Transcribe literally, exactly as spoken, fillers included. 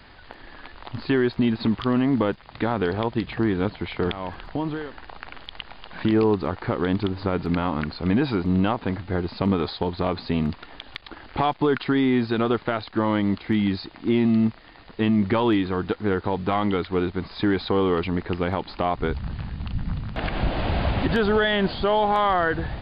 Serious needed some pruning, but God, they're healthy trees, that's for sure. Wow. One's right up. Fields are cut right into the sides of mountains. I mean, this is nothing compared to some of the slopes I've seen. Poplar trees and other fast-growing trees in in gullies, or they're called dongas, where there's been serious soil erosion because they help stop it. It just rained so hard